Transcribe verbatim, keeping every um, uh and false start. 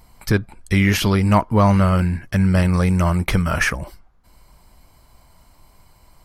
are usually not well known and mainly non-commercial.